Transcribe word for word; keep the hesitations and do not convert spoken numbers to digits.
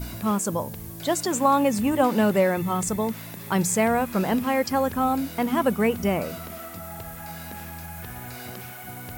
possible, just as long as you don't know they're impossible. I'm Sarah from Empire Telecom, and have a great day.